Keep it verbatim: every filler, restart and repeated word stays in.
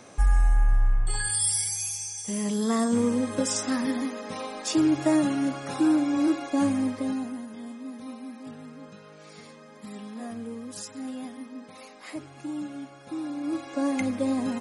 Terlalu besar cintaku padamu, terlalu sayang hatiku padamu.